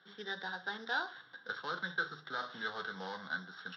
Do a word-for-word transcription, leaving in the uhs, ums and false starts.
wieder da sein darf. Es freut mich, dass es klappt und wir heute Morgen ein bisschen